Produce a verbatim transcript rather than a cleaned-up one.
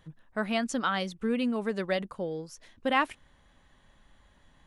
her handsome eyes brooding over the red coals, but after